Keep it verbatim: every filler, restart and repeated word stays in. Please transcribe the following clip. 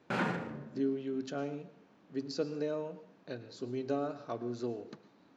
Leu Yew Chye Vincent Leow and Sumida Haruzo